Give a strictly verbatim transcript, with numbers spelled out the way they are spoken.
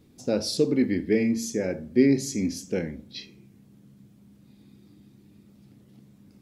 da sobrevivência desse instante.